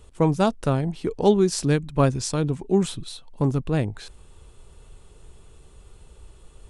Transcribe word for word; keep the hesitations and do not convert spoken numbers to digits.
From that time, he always slept by the side of Ursus on the planks.